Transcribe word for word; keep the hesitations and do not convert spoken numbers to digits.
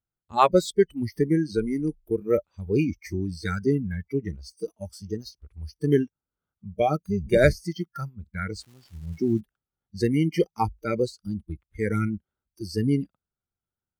آبس پٮ۪ٹھ مشتمل زمینُک کرہ ہوٲیی چھُ زیادٕ نائٹروجنس تہٕ آکسیجنس پٮ۪ٹھ مشتمل۔ باقی گیس تہِ چھِ کم مقدارس منٛز موجود۔ زمین چھُ آفتابس أنٛدۍ پٔکۍ پھیران تہٕ زمین